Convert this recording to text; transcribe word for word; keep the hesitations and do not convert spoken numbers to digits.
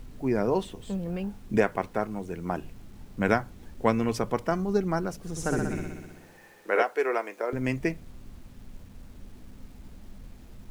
cuidadosos Amén. De apartarnos del mal, ¿verdad? Cuando nos apartamos del mal, las cosas salen bien, ¿verdad? Pero lamentablemente